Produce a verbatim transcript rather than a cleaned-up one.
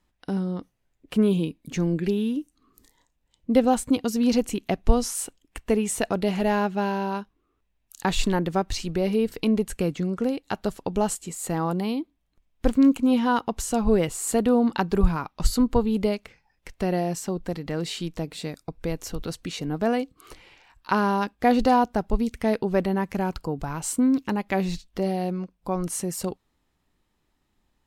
uh, knihy Džunglí. Jde vlastně o zvířecí epos, který se odehrává až na dva příběhy v indické džungli, a to v oblasti Seony. První kniha obsahuje sedm a druhá osm povídek, které jsou tedy delší, takže opět jsou to spíše novely. A každá ta povídka je uvedena krátkou básní a na každém konci jsou